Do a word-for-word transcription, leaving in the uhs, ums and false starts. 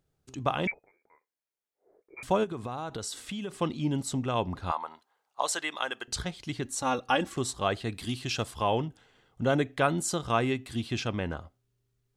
überein. Die Folge war, dass viele von ihnen zum Glauben kamen, außerdem eine beträchtliche Zahl einflussreicher griechischer Frauen und eine ganze Reihe griechischer Männer.